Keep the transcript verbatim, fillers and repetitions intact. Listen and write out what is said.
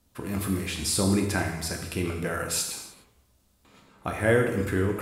for information so many times I became embarrassed. I hired Imperial